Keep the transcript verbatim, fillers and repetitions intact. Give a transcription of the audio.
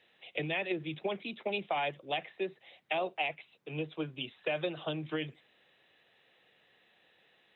and that is the twenty twenty-five Lexus L X, and this was the seven hundred